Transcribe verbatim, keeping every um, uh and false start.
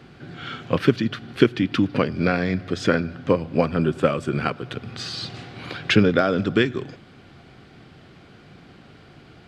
of fifty-two point nine percent per one hundred thousand inhabitants. Trinidad and Tobago,